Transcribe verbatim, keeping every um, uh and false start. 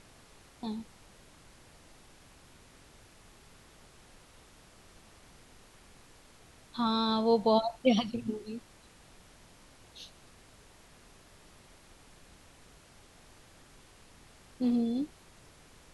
हम्म। हाँ वो बहुत प्यारी मूवी। हम्म।